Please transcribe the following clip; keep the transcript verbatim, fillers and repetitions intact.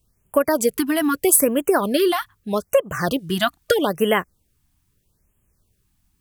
Quota ଯେତେବେଳେ ମତେ ସେମିତି ଅନେଇଲା, ମତେ ଭାରି ବିରକ୍ତ ଲାଗିଲା।